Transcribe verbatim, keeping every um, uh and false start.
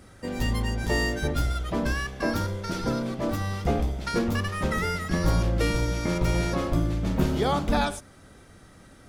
Your cast